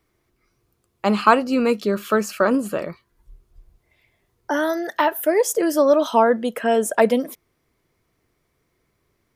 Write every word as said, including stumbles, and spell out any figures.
And how did you make your first friends there? Um, at first, it was a little hard because I didn't